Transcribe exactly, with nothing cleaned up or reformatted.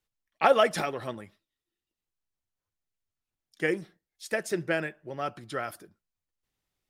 I like Tyler Huntley. Okay? Stetson Bennett will not be drafted.